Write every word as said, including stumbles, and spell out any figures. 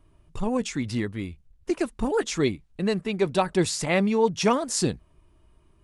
Poetry, dear Bee. Think of poetry, and then think of Doctor Samuel Johnson.